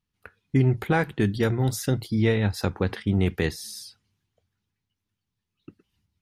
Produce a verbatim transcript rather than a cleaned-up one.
Une plaque de diamants scintillait à sa poitrine épaisse.